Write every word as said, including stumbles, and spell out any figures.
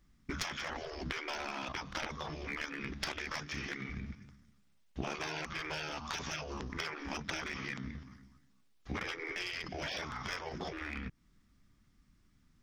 انتفعوا بما أقرأوا من طلبتهم ولا بما قضوا من مطرهم، وإني أحذركم